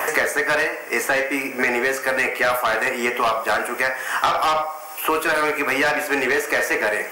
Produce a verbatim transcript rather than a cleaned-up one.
कैसे करें, एसआईपी में निवेश करने क्या फायदे, ये तो आप जान चुके हैं। अब आप सोच रहे हो कि भैया अब इसमें निवेश कैसे करें।